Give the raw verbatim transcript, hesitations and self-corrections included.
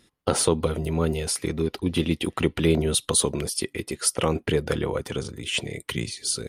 Особое внимание следует уделить укреплению способности этих стран преодолевать различные кризисы.